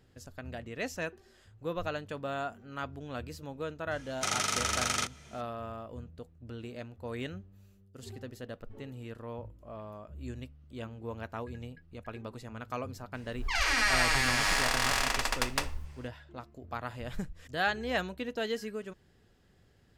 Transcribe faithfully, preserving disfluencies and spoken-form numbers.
misalkan nggak di reset, gue bakalan coba nabung lagi. Semoga ntar ada updatean uh, untuk beli M coin, terus kita bisa dapetin hero uh, unik yang gue nggak tahu ini yang paling bagus yang mana. Kalau misalkan dari uh, jumlahnya kelihatan banget Mephisto ini udah laku parah ya. Dan ya mungkin itu aja sih, gue cuma